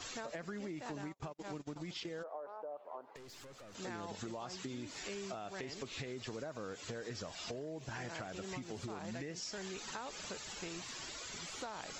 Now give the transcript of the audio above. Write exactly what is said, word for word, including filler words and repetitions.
Now, every week when we publish, when, when we share our stuff on Facebook, our now, you know, the Brulosophy uh, Facebook page or whatever, there is a whole diatribe of people who are mis- turn the output space to the side.